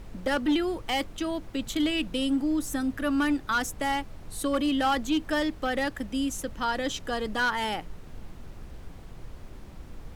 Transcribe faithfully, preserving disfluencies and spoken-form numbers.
W H O पिछले dengue संक्रमण आस्तै सीरोलाजिकल परख दी सफारश करदा ऐ।